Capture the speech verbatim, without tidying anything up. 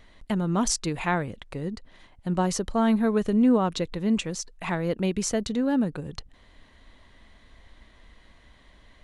Emma must do Harriet good, and by supplying her with a new object of interest, Harriet may be said to do Emma good.